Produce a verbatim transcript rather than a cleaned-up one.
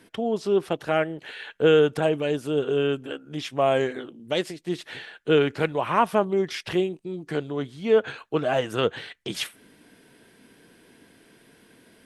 Laktose, vertragen äh, teilweise äh, nicht mal, weiß ich nicht, äh, können nur Hafermilch trinken, können nur hier und also ich